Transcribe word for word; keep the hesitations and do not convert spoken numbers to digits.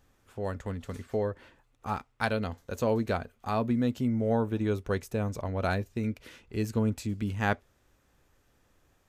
for in twenty twenty-four. I, I don't know. That's all we got. I'll be making more videos, breakdowns on what I think is going to be happening